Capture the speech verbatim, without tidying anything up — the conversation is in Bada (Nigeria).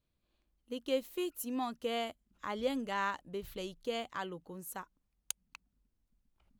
Like fit mò kɛ aliɛnga beflɛ́yí kɛ́ aloko nsáh.